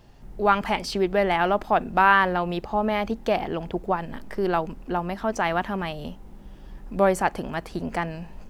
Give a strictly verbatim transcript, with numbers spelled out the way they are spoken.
วางแผนชีวิตไว้แล้วเราผ่อนบ้านเรามีพ่อแม่ที่แก่ลงทุกวันอะคือเราเราไม่เข้าใจว่าทำไมบริษัทถึงมาทิ้งกัน